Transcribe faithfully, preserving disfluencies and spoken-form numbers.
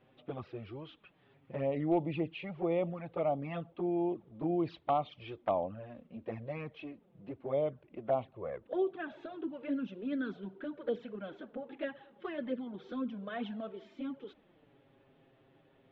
pela Senjusp, é, e o objetivo é monitoramento do espaço digital, né? Internet, Deep Web e Dark Web. Outra ação do governo de Minas no campo da segurança pública foi a devolução de mais de novecentos